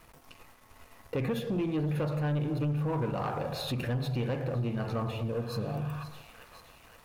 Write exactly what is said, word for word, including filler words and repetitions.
Der Küstenlinie sind fast keine Inseln vorgelagert, sie grenzt direkt an den Atlantischen Ozean.